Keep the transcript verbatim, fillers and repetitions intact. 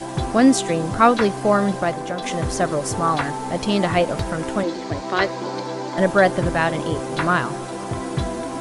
One stream, probably formed by the junction of several smaller, attained a height of from twenty to twenty-five feet, and a breadth of about an eight feet mile.